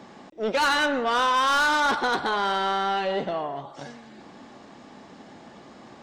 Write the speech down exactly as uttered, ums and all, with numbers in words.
你干嘛？哎呦！